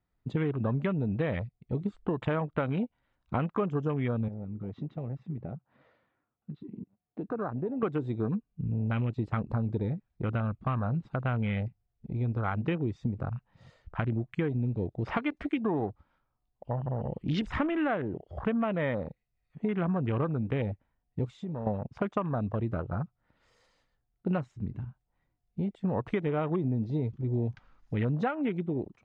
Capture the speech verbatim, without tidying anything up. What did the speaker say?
전체 회의로 넘겼는데 여기서 또 자유한국당이 안건조정위원회라는 걸 신청을 했습니다. 뜻대로 안 되는 거죠, 지금. 음, 나머지 당, 당들의 여당을 포함한 사당의 의견대로 안 되고 있습니다. 발이 묶여 있는 거고, 사개특위도 어, 이십삼 일 날 오랜만에 회의를 한번 열었는데 역시 뭐 설전만 벌이다가 끝났습니다. 이 지금 어떻게 돼가고 있는지, 그리고 뭐 연장 얘기도